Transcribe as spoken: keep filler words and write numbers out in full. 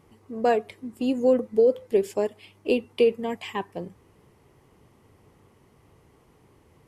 But we would both prefer it did not happen.